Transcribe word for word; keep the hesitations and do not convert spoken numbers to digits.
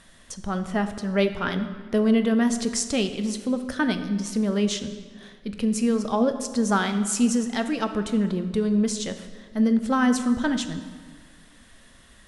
Upon theft and rapine, though in a domestic state, it is full of cunning and dissimulation. It conceals all its designs, seizes every opportunity of doing mischief, and then flies from punishment.